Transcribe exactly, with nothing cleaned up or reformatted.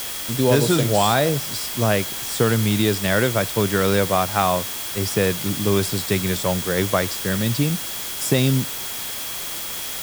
do all this those things. This is why, like, certain media's narrative, I told you earlier about how they said Lewis is digging his own grave by experimenting. Same